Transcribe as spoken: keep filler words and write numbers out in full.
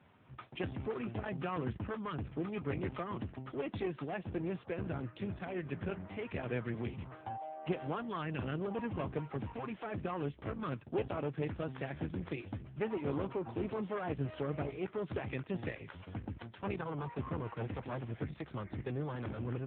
Just forty-five dollars per month when you bring your phone, which is less than you spend on Too Tired to Cook takeout every week. Get one line on unlimited welcome for forty-five dollars per month with AutoPay plus taxes and fees. Visit your local Cleveland Verizon store by April second to save. twenty dollars monthly promo credits apply to the thirty-six months with a new line of unlimited